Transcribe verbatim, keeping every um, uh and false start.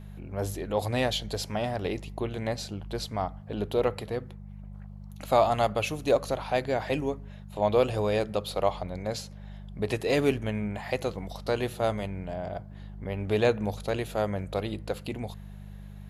المزيكا الاغنيه عشان تسمعيها لقيتي كل الناس اللي بتسمع اللي بتقرا الكتاب. فانا بشوف دي اكتر حاجه حلوه في موضوع الهوايات ده بصراحه، ان الناس بتتقابل من حتت مختلفه، من من بلاد مختلفه، من طريقه تفكير مختلفه.